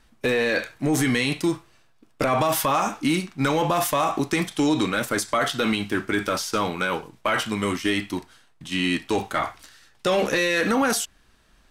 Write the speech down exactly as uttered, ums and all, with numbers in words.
é, movimento para abafar e não abafar o tempo todo, né? Faz parte da minha interpretação, né? Parte do meu jeito de tocar. Então, é, não é